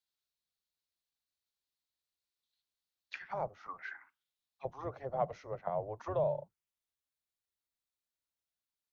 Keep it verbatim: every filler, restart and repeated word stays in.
K-pop 是个啥？哦，不是 K-pop 是个啥？我知道，